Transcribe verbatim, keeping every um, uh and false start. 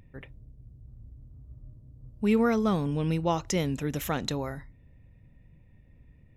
We were alone when we walked in through the front door.